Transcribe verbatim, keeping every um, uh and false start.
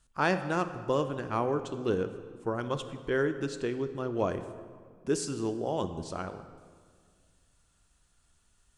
I have not above an hour to live, for I must be buried this day with my wife. This is the law in this island.